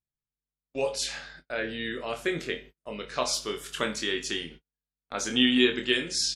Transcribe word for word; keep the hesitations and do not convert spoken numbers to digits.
what uh, you are thinking on the cusp of twenty eighteen. As a new year begins,